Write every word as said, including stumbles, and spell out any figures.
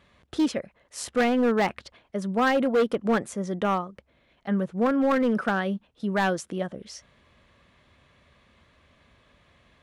Peter sprang erect, as wide awake at once as a dog, and with one warning cry he roused the others.